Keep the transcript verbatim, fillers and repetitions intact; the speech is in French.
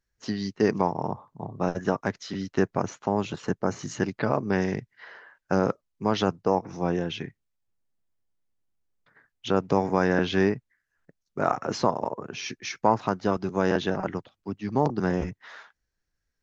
Activité, bon, on va dire activité passe-temps, je sais pas si c'est le cas, mais euh, moi j'adore voyager. J'adore voyager. Bah, sans, je, je suis pas en train de dire de voyager à l'autre bout du monde, mais